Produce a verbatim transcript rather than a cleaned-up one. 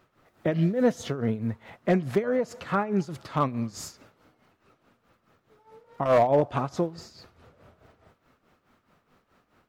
administering, and various kinds of tongues. Are all apostles?